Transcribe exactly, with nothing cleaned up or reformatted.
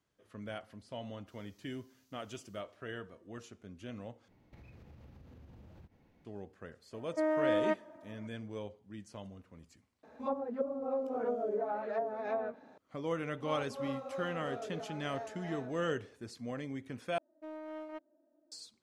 from that, from Psalm one twenty-two, not just about prayer, but worship in general. Oral prayer. So let's pray, and then we'll read Psalm one twenty-two. Our Lord and our God, as we turn our attention now to your word this morning, we confess